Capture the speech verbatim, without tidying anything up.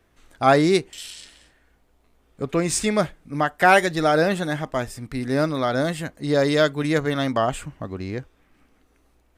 Aí, eu tô em cima, numa carga de laranja, né, rapaz? Empilhando laranja. E aí a guria vem lá embaixo, a guria.